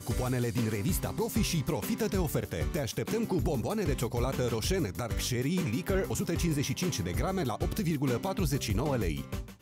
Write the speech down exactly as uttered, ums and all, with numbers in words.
cupoanele din revista Profi și profită de oferte. Te așteptăm cu bomboane de ciocolată Roșen Dark Cherry Liquor o sută cincizeci și cinci de grame la opt virgulă patruzeci și nouă lei.